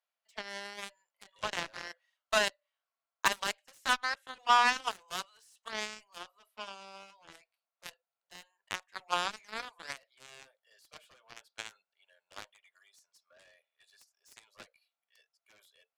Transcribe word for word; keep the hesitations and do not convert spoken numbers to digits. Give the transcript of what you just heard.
and, and whatever. But I like the summer for a while. I love the spring, love the fall. Like, but then after a while, you're over it. Yeah, especially when it's been you know ninety degrees since May. It just it seems like it goes it